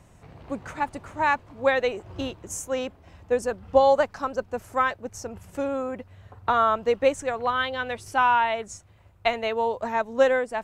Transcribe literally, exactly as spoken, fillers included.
We have to prep where they eat, sleep. There's a bowl that comes up the front with some food. Um, they basically are lying on their sides, and they will have litters